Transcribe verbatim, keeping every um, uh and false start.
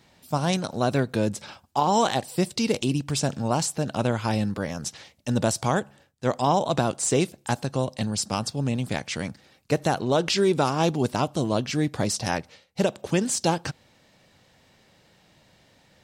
fine leather goods, all at fifty to eighty percent less than other high-end brands. And the best part? They're all about safe, ethical, and responsible manufacturing. Get that luxury vibe without the luxury price tag. Hit up quince dot com.